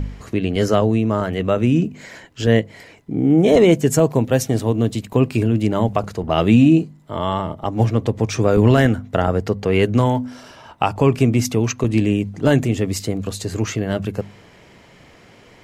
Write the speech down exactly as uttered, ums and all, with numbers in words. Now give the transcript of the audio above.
chvíli nezaujíma a nebaví, že neviete celkom presne zhodnotiť, koľkých ľudí naopak to baví a, a možno to počúvajú len práve toto jedno a koľkým by ste uškodili len tým, že by ste im proste zrušili napríklad